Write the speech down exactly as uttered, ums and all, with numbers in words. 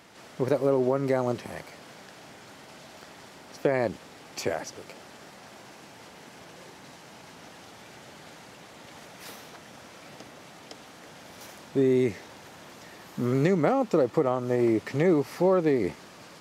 with that little one gallon tank. It's fantastic. The new mount that I put on the canoe for the